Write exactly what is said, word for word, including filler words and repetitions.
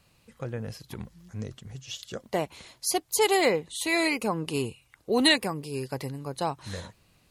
관련해서 좀 안내 좀 해주시죠. 네, 십칠 일 수요일 경기, 오늘 경기가 되는 거죠. 네.